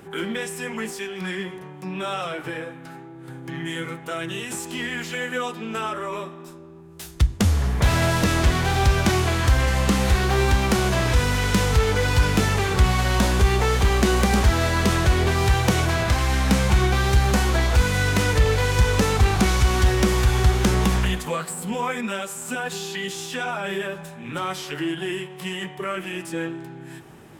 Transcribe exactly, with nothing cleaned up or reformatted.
Вместе мы сильны навек. Мир тонийский, живет народ. Свой нас защищает наш великий правитель.